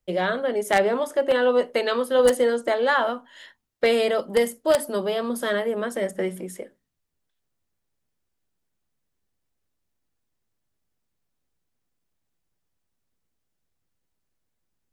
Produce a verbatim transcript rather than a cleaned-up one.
llegando, ni sabíamos que tenía lo ve- teníamos los vecinos de al lado, pero después no veíamos a nadie más en este edificio.